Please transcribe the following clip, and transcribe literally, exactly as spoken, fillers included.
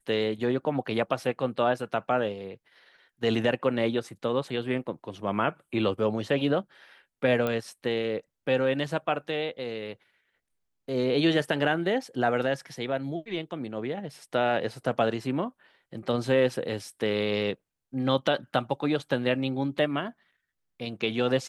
Este, yo, yo como que ya pasé con toda esa etapa de, de lidiar con ellos y todos. Ellos viven con, con su mamá y los veo muy seguido, pero este, pero en esa parte eh, eh, ellos ya están grandes. La verdad es que se iban muy bien con mi novia. Eso está, eso está padrísimo. Entonces, este, no ta- tampoco ellos tendrían ningún tema en que yo